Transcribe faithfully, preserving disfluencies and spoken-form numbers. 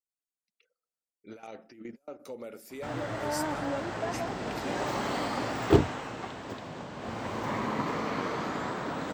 La actividad comercial está restringida.